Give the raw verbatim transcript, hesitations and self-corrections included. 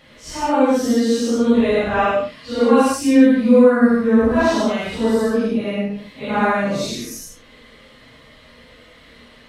tell our listeners just a little bit about sort of what steered your, your professional life towards working in environmental issues.